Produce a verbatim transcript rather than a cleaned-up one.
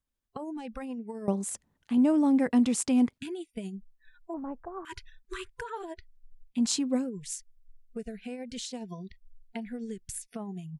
Oh, my brain whirls. I no longer understand anything. Oh, my God, my God. And she rose, with her hair disheveled and her lips foaming.